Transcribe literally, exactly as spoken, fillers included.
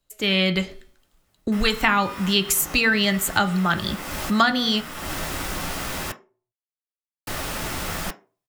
without the experience of money. Money